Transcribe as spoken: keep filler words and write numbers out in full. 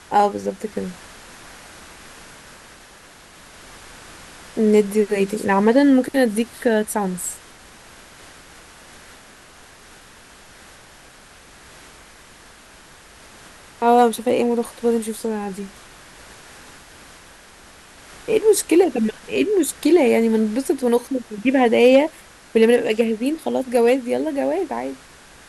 اه بالظبط كده. ندي ريتنج عامة، ممكن اديك تسعة ونص. اه مش عارفة ايه موضوع الخطوبة دي، نشوف بسرعة دي. ايه المشكلة؟ طب ما- ايه المشكلة يعني؟ ما نتبسط ونخرج ونجيب هدايا، ولما نبقى جاهزين خلاص جواز، يلا جواز عادي.